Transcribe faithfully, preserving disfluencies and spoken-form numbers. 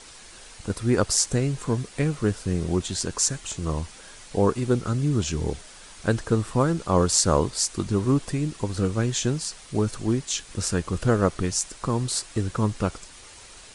that we abstain from everything which is exceptional or even unusual, and confine ourselves to the routine observations with which the psychotherapist comes in contact.